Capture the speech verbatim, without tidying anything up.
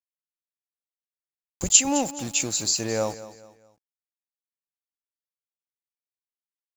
почему включился сериал